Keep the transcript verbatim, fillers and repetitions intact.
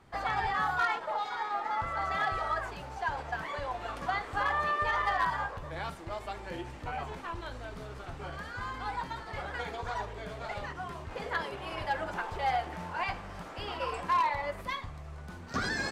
现在要拜托，首先要有请校长为我们颁发今天的。等一下数到三可以一起拍哦。这是他们的，对不对？对。哦，要帮对方。可以偷看，可以偷看哦。天堂与地狱的入场券 ，OK， 一二三。